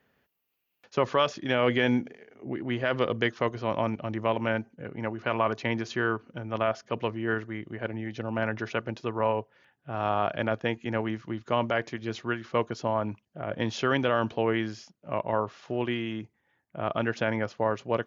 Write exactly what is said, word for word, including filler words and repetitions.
So for us, you know, again, we, we have a big focus on, on, on development. You know, we've had a lot of changes here in the last couple of years. We we had a new general manager step into the role. Uh, and I think, you know, we've we've gone back to just really focus on uh, ensuring that our employees uh, are fully uh, understanding as far as what a